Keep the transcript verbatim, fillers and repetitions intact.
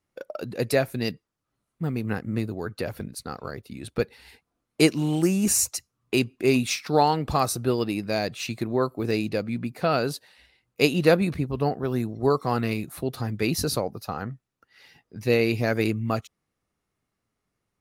a, a definite, well, maybe not, maybe the word definite is not right to use, but at least a, a strong possibility that she could work with A E W, because A E W people don't really work on a full-time basis all the time. They have a much